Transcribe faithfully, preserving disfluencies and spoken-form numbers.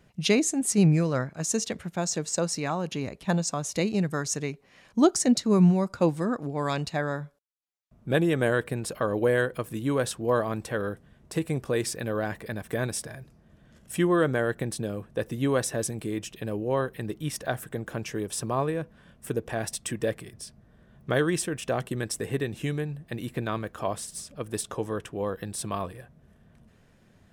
Jason C. Mueller, assistant professor of sociology at Kennesaw State University, looks into a more covert war on terror. Many Americans are aware of the U S war on terror taking place in Iraq and Afghanistan. Fewer Americans know that the U S has engaged in a war in the East African country of Somalia for the past two decades. My research documents the hidden human and economic costs of this covert war in Somalia.